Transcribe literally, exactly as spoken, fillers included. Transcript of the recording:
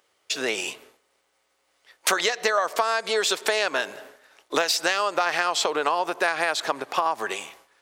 thee. For yet there are five years of famine, lest thou and thy household and all that thou hast come to poverty.